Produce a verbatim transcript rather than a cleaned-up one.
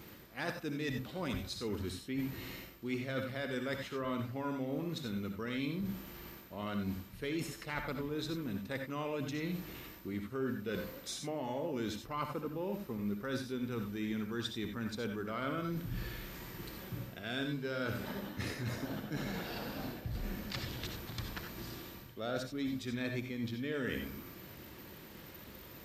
at the midpoint, so to speak. We have had a lecture on hormones and the brain, on faith, capitalism, and technology. We've heard that small is profitable from the president of the University of Prince Edward Island. And uh, last week, genetic engineering.